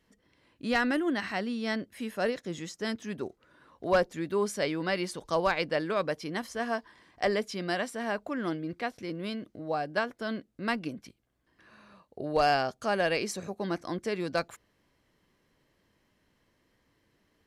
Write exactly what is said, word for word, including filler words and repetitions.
يعملون حاليا في فريق جوستين ترودو، وترودو سيمارس قواعد اللعبة نفسها التي مارسها كل من كاثلين وين ودالتون ماكجينتي. وقال رئيس حكومة أونتاريو داك